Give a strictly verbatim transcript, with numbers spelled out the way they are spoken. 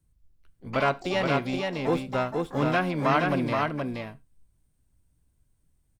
ਬਰਾਤੀਆਂ ਨੇ ਵੀ ਉਸ ਦਾ ਓਨਾ ਹੀ ਮਾਣ ਮੰਨਿਆ।